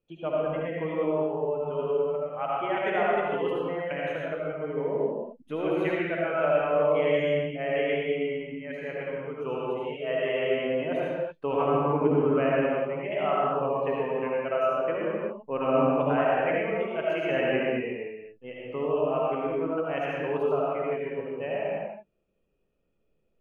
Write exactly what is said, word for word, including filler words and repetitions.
कि कंपनी में कोई हो जो मतलब आपके या फिर आपके दोस्त में फ्रेंड सर्कल में कोई हो जो शिफ्ट करना चाह रहा हो कि एआई इंजीनियर्स या फिर उनको जॉब चाहिए एज एआई इंजीनियर्स, तो हम उनको बिल्कुल वेलकम देंगे। आप उनको हमसे कॉन्टेक्ट करा सकते हो और हम उनको हायर करेंगे और एक अच्छी सैलरी देंगे। तो आप बिल्कुल मतलब ऐसे दोस्त आपके मेरे को मिलते हैं।